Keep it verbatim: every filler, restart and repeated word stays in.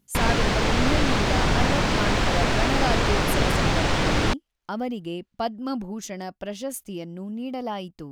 ಸಾವಿರದ ಒಂಬೈನೂರ ಅರವತ್ತ್ನಾಲ್ಕರ ಗಣರಾಜ್ಯೋತ್ಸವ ಸಂದರ್ಭದಲ್ಲಿ ಅವರಿಗೆ ಪದ್ಮಭೂಷಣ ಪ್ರಶಸ್ತಿಯನ್ನು ನೀಡಲಾಯಿತು.